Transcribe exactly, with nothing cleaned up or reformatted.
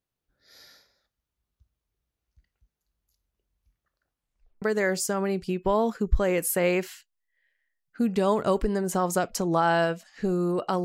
There are so many people who play it safe, who don't open themselves up to love, who allow